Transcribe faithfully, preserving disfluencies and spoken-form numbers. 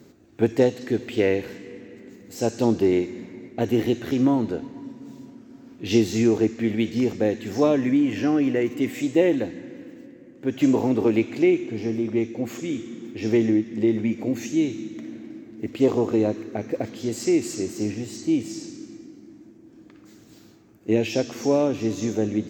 Peut-être que Pierre s'attendait à des réprimandes. Jésus aurait pu lui dire, ben, tu vois, lui, Jean, il a été fidèle. Peux-tu me rendre les clés que je lui ai confiées? Je vais les lui confier. Et Pierre aurait acquiescé, c'est justice. Et à chaque fois, Jésus va lui